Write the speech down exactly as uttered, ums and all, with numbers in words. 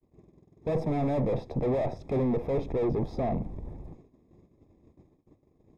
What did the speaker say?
That's Mount Everest to the west, getting the first rays of sun.